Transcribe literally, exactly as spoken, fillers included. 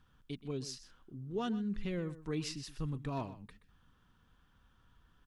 It was one pair of braces for Magog.